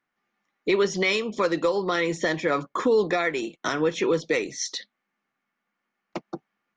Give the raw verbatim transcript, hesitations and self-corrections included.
It was named for the gold mining centre of Coolgardie, on which it was based.